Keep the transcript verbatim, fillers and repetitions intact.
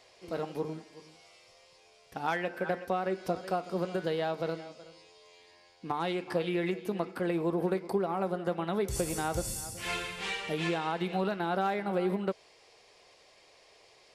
பரம்பொருள் தாழக்கடப்பாறை தற்காக்க வந்த தயாபரன் மாய கலி அழித்து மக்களை ஒரு குடைக்குள் ஆள வந்த மனவைப்பதிநாதன் ஐயா ஆதிமூல நாராயண வைகுண்ட